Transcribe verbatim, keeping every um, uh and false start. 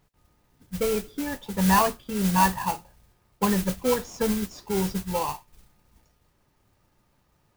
They adhere to the Maliki Madhab, one of the four Sunni schools of law.